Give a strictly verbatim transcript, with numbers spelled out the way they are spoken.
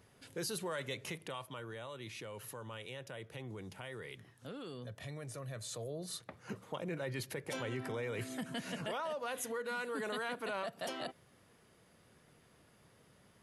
This is where I get kicked off my reality show for my anti-penguin tirade. Ooh. The penguins don't have souls? Why did I just pick up my ukulele? Well, that's, we're done. We're going to wrap it up.